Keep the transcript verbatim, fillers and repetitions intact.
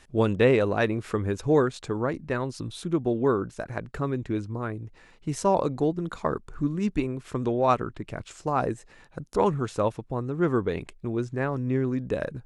One day, alighting from his horse to write down some suitable words that had come into his mind, he saw a golden carp who, leaping from the water to catch flies, had thrown herself upon the river bank and was now nearly dead.